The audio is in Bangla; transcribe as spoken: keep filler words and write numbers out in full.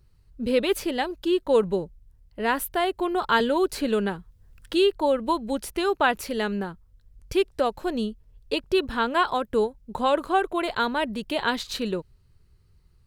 ভেবেছিলাম কী করব, রাস্তায় কোনো আলোও ছিল না, কী করব বুঝতেও পারছিলাম না, ঠিক তখনই একটি ভাঙা অটো ঘড়ঘড় করে আমার দিকে আসছিল।